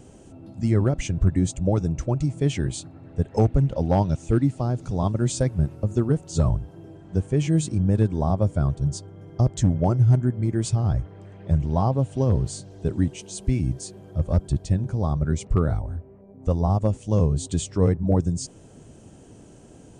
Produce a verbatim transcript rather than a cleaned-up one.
The eruption produced more than twenty fissures that opened along a thirty-five kilometer segment of the rift zone. The fissures emitted lava fountains up to one hundred meters high and lava flows that reached speeds of up to ten kilometers per hour. The lava flows destroyed more than